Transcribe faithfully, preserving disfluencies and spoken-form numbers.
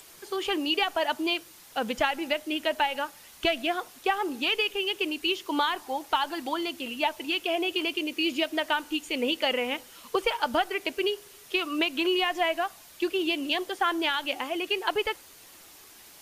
Social media पर अपने विचार भी व्यक्त नहीं कर पाएगा? क्या यह क्या हम ये देखेंगे कि नीतीश कुमार को पागल बोलने के लिए या फिर ये कहने के लिए कि नीतीश जी अपना काम ठीक से नहीं कर रहे हैं, उसे अभद्र टिप्पणी के में गिन लिया जाएगा? क्योंकि ये नियम तो सामने आ गया है, लेकिन अभी तक